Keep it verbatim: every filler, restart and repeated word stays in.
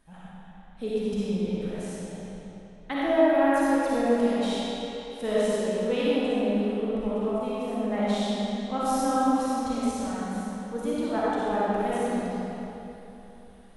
He continued impressively. And there are grounds for its revocation. Firstly, reading of the medical report of the examination of Snowdon's intestines was interrupted by the President.